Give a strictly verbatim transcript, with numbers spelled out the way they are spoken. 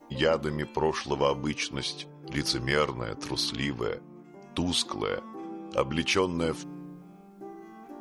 ядами прошлого обычность, лицемерная, трусливая, тусклая, облеченная в